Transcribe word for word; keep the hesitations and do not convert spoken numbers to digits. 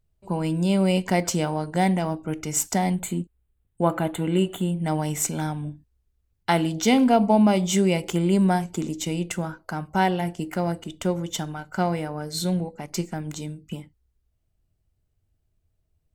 kwa wenyewe kati ya Waganda wa Protestanti, Wakatoliki na Waislamu. Alijenga boma juu ya kilima kilichoitwa Kampala, kikawa kitovu cha makao ya wazungu katika mji mpya.